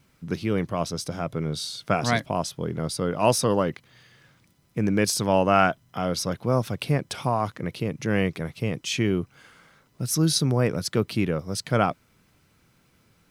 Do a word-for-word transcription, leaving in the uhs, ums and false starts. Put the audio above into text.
the healing process to happen as fast right. as possible, you know? So also like in the midst of all that, I was like, well, if I can't talk and I can't drink and I can't chew, let's lose some weight. Let's go keto. Let's cut out